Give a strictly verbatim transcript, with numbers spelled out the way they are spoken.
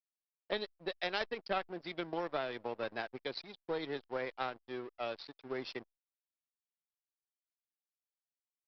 And and I think Tauchman's even more valuable than that because he's played his way onto a situation